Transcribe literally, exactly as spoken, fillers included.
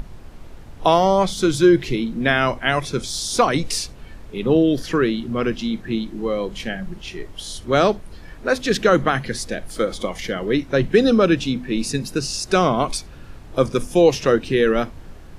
Are Suzuki now out of sight in all three MotoGP World Championships? Well, let's just go back a step first off, shall we? They've been in MotoGP since the start of the four-stroke era